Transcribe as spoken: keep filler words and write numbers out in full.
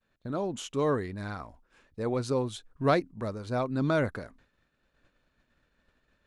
An old story now. There was those Wright brothers out in America.